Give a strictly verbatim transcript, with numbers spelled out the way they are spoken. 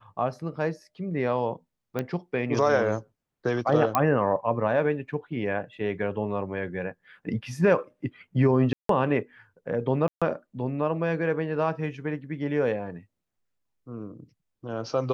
Arsenal'ın kalecisi kimdi ya o? Ben çok beğeniyordum Raya onu. ya. David Aynen Raya. aynen abi. Abi Raya bence çok iyi ya şeye göre, Donnarumma'ya göre. Hani İkisi de iyi oyuncu ama hani e, Donnarumma, Donnarumma'ya göre bence daha tecrübeli gibi geliyor yani. Hmm. Yani sen